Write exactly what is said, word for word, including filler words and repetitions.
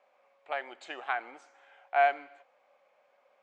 playing with two hands. Um,